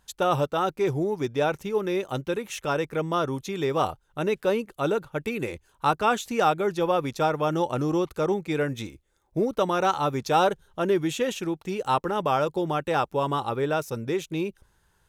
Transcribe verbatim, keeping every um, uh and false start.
ઇચ્છતા હતા કે હું વિદ્યાર્થીઓને અંતરિક્ષ કાર્યક્રમમાં રુચિ લેવા અને કંઈક અલગ હટીને આકાશથી આગળ જવા વિચારવાનો અનુરોધ કરું કિરણજી, હું તમારા આ વિચાર અને વિશેષ રૂપથી આપણા બાળકો માટે આપવામાં આવેલા સંદેશની